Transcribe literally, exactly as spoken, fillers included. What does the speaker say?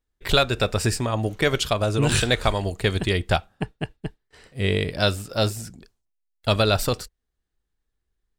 הקלדת את הסיסמה המורכבת שלך, ואז זה לא משנה כמה מורכבת היא הייתה. אז, אז, אבל לעשות